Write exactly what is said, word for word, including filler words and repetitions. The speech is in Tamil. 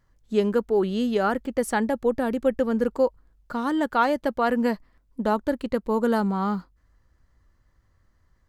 எங்க போயி யார்கிட்ட சண்ட போட்டு அடிபட்டு வந்திருக்கோ, கால்ல காயத்த பாருங்க, டாக்டர் கிட்ட போகலாமா?